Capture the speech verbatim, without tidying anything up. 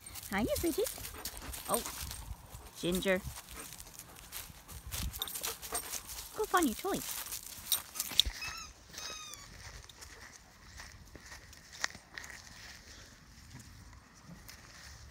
Hiya, Bridget. Oh, Ginger. Go find your toys.